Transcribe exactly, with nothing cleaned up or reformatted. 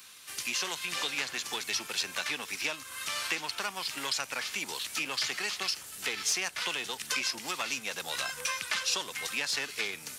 Y solo cinco días después de su presentación oficial, te mostramos los atractivos y los secretos del SEAT Toledo y su nueva línea de moda. Solo podía ser en